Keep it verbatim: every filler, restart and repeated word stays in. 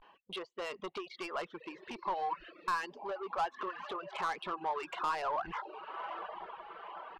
just the, the day-to-day life of these people, and Lily Gladstone Stone's character, Molly Kyle, and